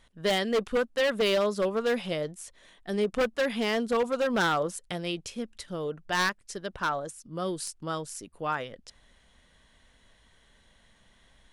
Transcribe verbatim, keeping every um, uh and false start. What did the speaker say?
Then they put their veils over their heads, and they put their hands over their mouths, and they tiptoed back to the palace most, mostly quiet.